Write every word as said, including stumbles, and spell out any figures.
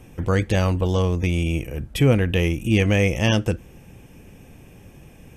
break down below the two hundred day E M A and the